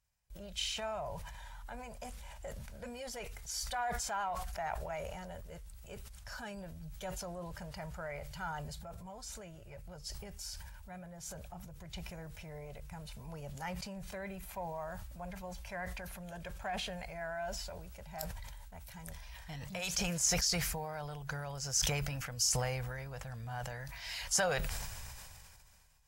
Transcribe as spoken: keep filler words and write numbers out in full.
each show. I mean, it, it, the music starts out that way, and it, it it kind of gets a little contemporary at times, but mostly it was it's reminiscent of the particular period it comes from. We have nineteen thirty-four, wonderful character from the Depression era, so we could have that kind of. And eighteen sixty-four, a little girl is escaping from slavery with her mother. So it.